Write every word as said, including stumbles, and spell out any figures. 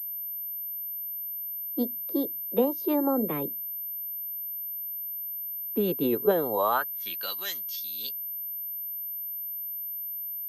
筆記練習問題。弟弟问我几个问题。